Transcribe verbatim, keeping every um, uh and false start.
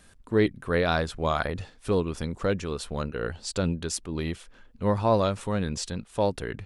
great gray eyes wide, filled with incredulous wonder, stunned disbelief. Norhala, for an instant, faltered.